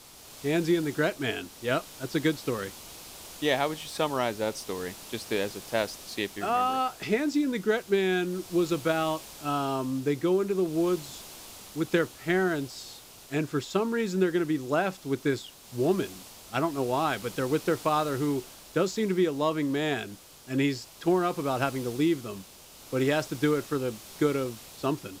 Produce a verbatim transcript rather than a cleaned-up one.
Gansey and the Gret Man. Yep, that's a good story. Yeah, how would you summarize that story, just to, as a test to see if you remember? Uh, Gansey and the Gret Man was about um, they go into the woods with their parents, and for some reason they're going to be left with this woman. I don't know why, but they're with their father, who does seem to be a loving man, and he's torn up about having to leave them, but he has to do it for the good of something.